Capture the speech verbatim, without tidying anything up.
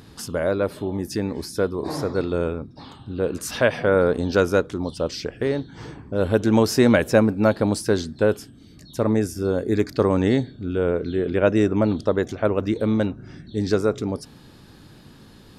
سبعة آلاف ومئتين أستاذ وأستاذة لتصحيح إنجازات المترشحين. هذا الموسم اعتمدنا كمستجدات ترميز إلكتروني اللي غادي يضمن بطبيعة الحال وغادي يأمن إنجازات المترشحين.